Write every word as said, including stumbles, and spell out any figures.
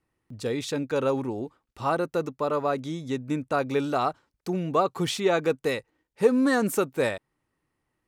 ಜೈಶಂಕರ್ ಅವ್ರು ಭಾರತದ್ ಪರವಾಗಿ ಎದ್ದ್ನಿಂತಾಗ್ಲೆಲ್ಲಾ ತುಂಬಾ ಖುಷಿ ಆಗತ್ತೆ, ಹೆಮ್ಮೆ ಅನ್ಸತ್ತೆ.